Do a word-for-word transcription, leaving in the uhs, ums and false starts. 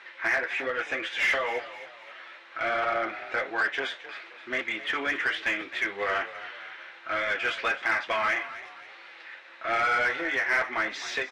I had a few other things to show uh, that were just maybe too interesting to uh, uh, just let pass by. Uh, here you have my SIG